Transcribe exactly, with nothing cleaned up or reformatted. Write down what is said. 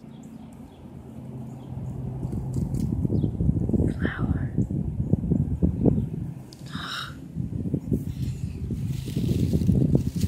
Flower.